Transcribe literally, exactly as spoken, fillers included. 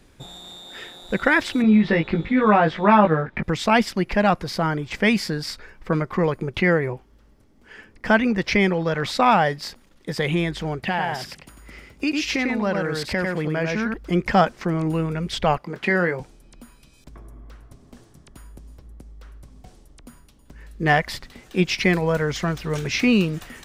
The craftsmen use a computerized router to precisely cut out the signage faces from acrylic material. Cutting the channel letter sides is a hands-on task. Each channel letter is carefully measured and cut from aluminum stock material. Next, each channel letter is run through a machine